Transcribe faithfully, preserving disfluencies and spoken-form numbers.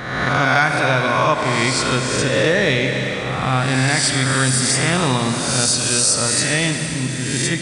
back to that in a couple weeks, but today uh, and next week we're in some standalone messages. Uh, today in, in particular,